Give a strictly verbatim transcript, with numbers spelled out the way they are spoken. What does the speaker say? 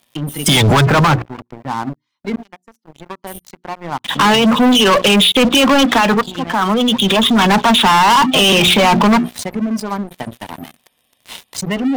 si encuentra mal. A ver, Julio, este pliego de cargos que acabamos de emitir la semana pasada eh, se da como...